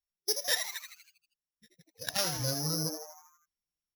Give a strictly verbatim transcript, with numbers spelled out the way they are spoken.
Abi ben bunu